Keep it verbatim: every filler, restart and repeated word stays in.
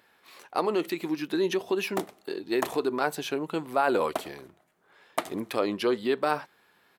اما نکته که وجود داره اینجا خودشون، یعنی خود متن اشاره میکنه ولکن، یعنی تا اینجا یه بحث،